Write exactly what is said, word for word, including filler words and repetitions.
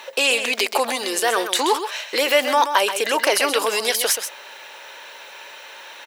et élus des communes alentours, l'événement a été l'occasion de revenir sur